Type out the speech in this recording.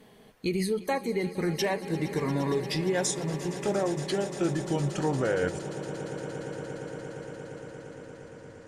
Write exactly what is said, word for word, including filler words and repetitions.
I risultati del progetto di cronologia sono tuttora oggetto di controversia.